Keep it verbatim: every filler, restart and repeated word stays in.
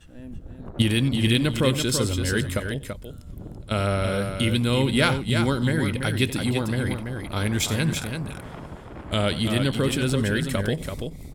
You didn't you didn't approach this as a married couple. Uh, even though, yeah, you weren't married. I get that you weren't married. I understand that. Uh, you didn't approach it as a married couple.